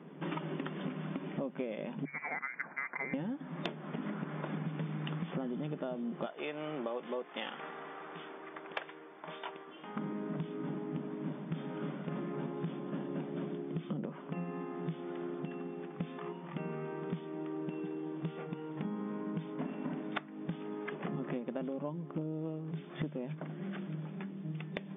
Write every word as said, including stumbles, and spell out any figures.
Oke. Ya. Selanjutnya kita bukain baut-bautnya. Aduh. Oke, kita dorong ke situ ya.